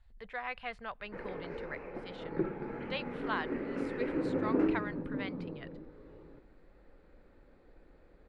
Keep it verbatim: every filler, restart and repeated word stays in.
The drag has not been called into requisition. A deep flood with a swift, strong current preventing it.